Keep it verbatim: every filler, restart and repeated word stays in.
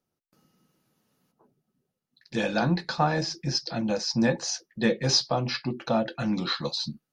Der Landkreis ist an das Netz der S-Bahn Stuttgart angeschlossen.